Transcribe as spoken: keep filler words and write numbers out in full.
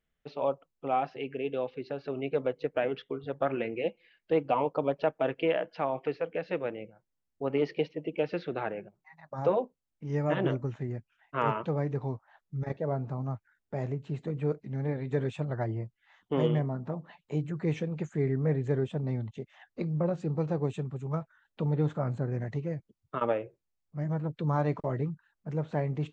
और class A grade officer से उन्हीं के बच्चे प्राइवेट स्कूल से पढ़ लेंगे, तो एक गांव का बच्चा पढ़ के अच्छा ऑफिसर कैसे बनेगा? वो देश की स्थिति कैसे सुधारेगा? ये बात तो ये बात है ना। बिल्कुल सही है. एक हाँ। तो भाई देखो, मैं क्या मानता हूँ ना, पहली चीज तो जो इन्होंने रिजर्वेशन लगाई है, भाई मैं हम्म। मानता हूँ एजुकेशन के फील्ड में रिजर्वेशन नहीं होनी चाहिए. एक बड़ा सिंपल सा क्वेश्चन पूछूंगा, तो मुझे उसका आंसर देना, ठीक है? हाँ भाई। भाई मतलब तुम्हारे अकॉर्डिंग, मतलब साइंटिस्ट